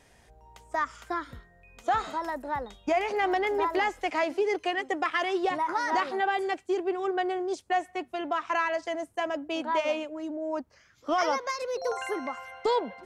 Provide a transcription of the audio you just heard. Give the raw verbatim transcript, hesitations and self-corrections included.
صح صح صح غلط غلط. يعني احنا لما نرمي بلاستيك هيفيد الكائنات البحريه؟ لا ده احنا بقالنا كتير بنقول ما نرميش بلاستيك في البحر علشان السمك بيتضايق ويموت. غلط. انا برمي طوب في البحر. طوب